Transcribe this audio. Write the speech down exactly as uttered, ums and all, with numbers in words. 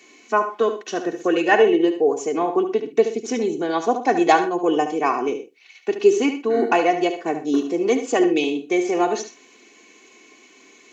fatto, cioè per collegare le due cose, no? Col per- perfezionismo è una sorta di danno collaterale, perché se tu hai l'A D H D, tendenzialmente sei una persona